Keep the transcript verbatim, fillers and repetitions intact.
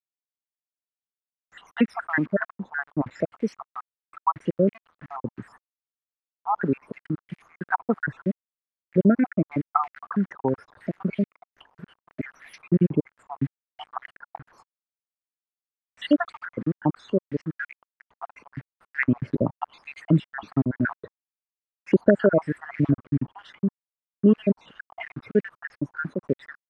Thanks for incredible time of selfish responsibility and values. Qualities that can make you a professional, in my opinion, are important tools to foundation and engagement in life goals. Super Titan helps you with training skills and personal development. She specializes in communication, media, and intuitive business consultation.